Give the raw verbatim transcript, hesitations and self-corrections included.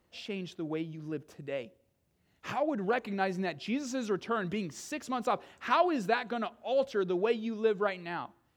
change the way you live today? How would recognizing that Jesus' return being six months off, how is that going to alter the way you live right now?